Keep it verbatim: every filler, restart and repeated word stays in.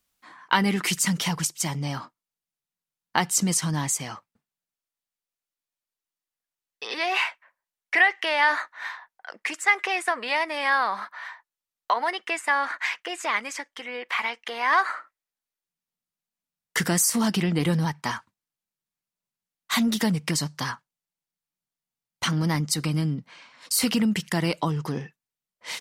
아내를 귀찮게 하고 싶지 않네요. 아침에 전화하세요. 예, 그럴게요. 귀찮게 해서 미안해요. 어머니께서 깨지 않으셨기를 바랄게요. 그가 수화기를 내려놓았다. 한기가 느껴졌다. 방문 안쪽에는 쇠기름 빛깔의 얼굴,